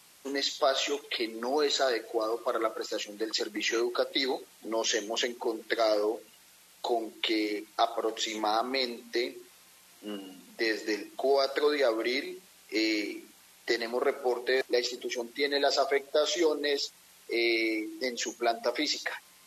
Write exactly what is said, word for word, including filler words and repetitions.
un espacio que no es adecuado para la prestación del servicio educativo. Nos hemos encontrado con que aproximadamente desde el cuatro de abril eh, tenemos reporte, la institución tiene las afectaciones eh, en su planta física.